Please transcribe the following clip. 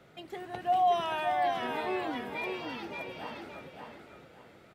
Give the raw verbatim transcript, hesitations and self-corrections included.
To the door.